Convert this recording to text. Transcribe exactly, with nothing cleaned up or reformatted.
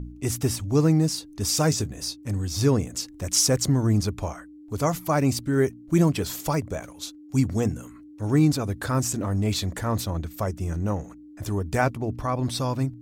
It's this willingness, decisiveness, and resilience that sets Marines apart. With our fighting spirit, we don't just fight battles, we win them. Marines are the constant our nation counts on to fight the unknown. And through adaptable problem solving,